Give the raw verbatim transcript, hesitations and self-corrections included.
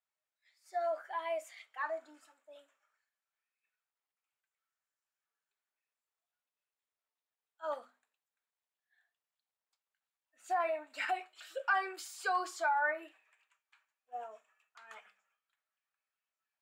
So guys, gotta do something. Oh. Sorry, I'm so sorry. Well, alright.